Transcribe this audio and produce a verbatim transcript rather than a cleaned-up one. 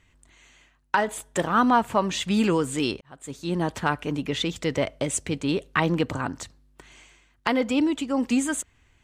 Als Drama vom Schwielowsee hat sich jener Tag in die Geschichte der S P D eingebrannt. Eine Demütigung dieses